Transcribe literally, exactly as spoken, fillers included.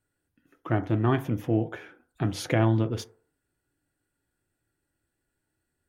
Grabbed a knife and fork and scowled at the